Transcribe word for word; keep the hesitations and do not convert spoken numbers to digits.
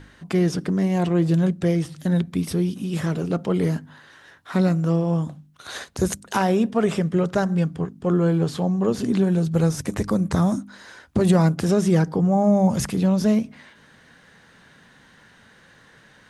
que eso que me arrodille en el, pez- en el piso y, y jaras la polea jalando. Entonces, ahí, por ejemplo, también por, por lo de los hombros y lo de los brazos que te contaba, pues yo antes hacía como, es que yo no sé,